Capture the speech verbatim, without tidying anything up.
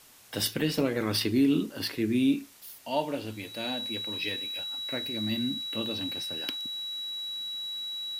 Després de la Guerra Civil escriví obres de pietat i apologètica, pràcticament totes en castellà.